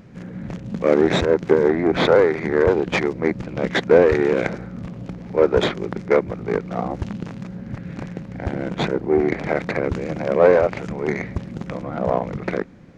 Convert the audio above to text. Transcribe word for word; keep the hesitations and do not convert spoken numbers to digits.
But he said, uh, you say here that you'll meet the next day uh, with us with the government of Vietnam. And said we have to have the N L F, and we don't know how long it'll take.